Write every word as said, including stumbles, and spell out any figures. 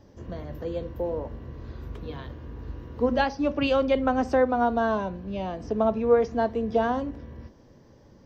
Ito yan po. Yan. Good as nyo pre-owned yan mga sir, mga ma'am. Yan. Sa mga viewers natin dyan,